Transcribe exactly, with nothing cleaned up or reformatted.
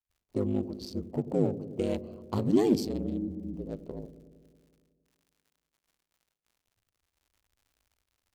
って思うことすっごく多くて、危ないですよね、本当だと。